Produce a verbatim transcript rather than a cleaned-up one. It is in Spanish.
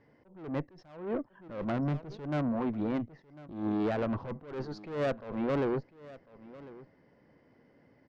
Le metes audio, normalmente suena muy bien y a lo mejor por eso es que a tu amigo le gusta.